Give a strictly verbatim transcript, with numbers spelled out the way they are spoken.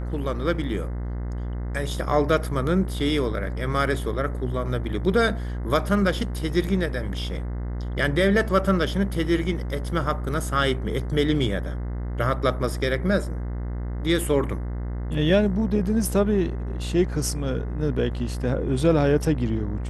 kullanılabiliyor. Yani işte aldatmanın şeyi olarak, emaresi olarak kullanılabiliyor. Bu da vatandaşı tedirgin eden bir şey. Yani devlet vatandaşını tedirgin etme hakkına sahip mi? Etmeli mi ya da? Rahatlatması gerekmez mi? Diye sordum. E, Yani bu dediğiniz tabii şey kısmını belki işte özel hayata giriyor bu.